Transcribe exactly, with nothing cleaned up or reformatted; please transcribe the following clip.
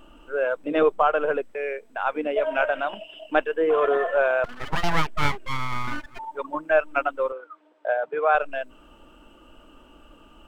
நினைவு பாடல்களுக்கு அபிநயம், நடனம், மற்றது ஒரு முன்னர் நடந்த ஒரு விவாரண